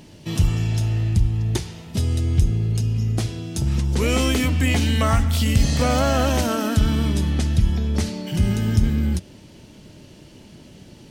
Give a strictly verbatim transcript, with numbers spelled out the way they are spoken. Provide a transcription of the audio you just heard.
Will you be my keeper?